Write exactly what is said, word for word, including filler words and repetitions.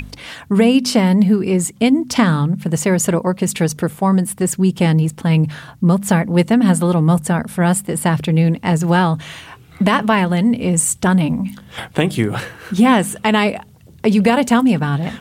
Ray Chen, who is in town for the Sarasota Orchestra's performance this weekend. He's playing Mozart with them, has a little Mozart for us this afternoon as well. That violin is stunning. Thank you. Yes, and I, you got to tell me about it.